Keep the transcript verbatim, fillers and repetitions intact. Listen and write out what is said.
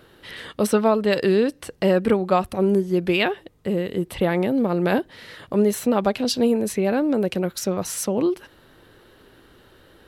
Och så valde jag ut eh, Brogatan nio B eh, i Triangeln, Malmö. Om ni är snabba kanske ni hinner se den, men det kan också vara såld.